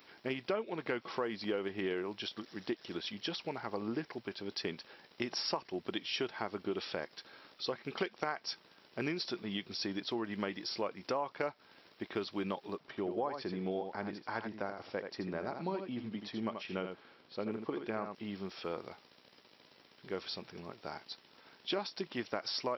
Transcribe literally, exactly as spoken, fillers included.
Now you don't want to go crazy over here, it'll just look ridiculous. You just want to have a little bit of a tint. It's subtle, but it should have a good effect. So I can click that, and instantly you can see that it's already made it slightly darker, because we're not look pure white anymore, and it's added that effect in there. That might even be too much, you know, so I'm going to put it down even further. Go for something like that, just to give that slight